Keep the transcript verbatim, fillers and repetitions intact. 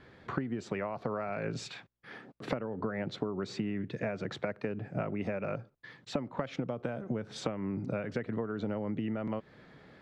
previously authorized federal grants were received as expected. Uh, we had uh, some question about that with some uh, executive orders and O M B memos.